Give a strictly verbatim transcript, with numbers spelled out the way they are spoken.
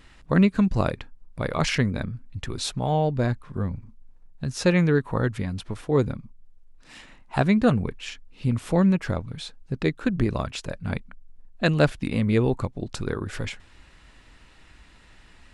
Barney complied by ushering them into a small back room and setting the required viands before them, having done which he informed the travelers that they could be lodged that night, and left the amiable couple to their refreshment.